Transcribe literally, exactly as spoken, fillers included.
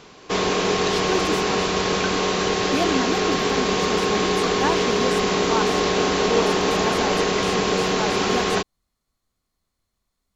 Что здесь важно? Первый момент, на который хочу остановиться, даже если вас просят сказать о себе фразу «я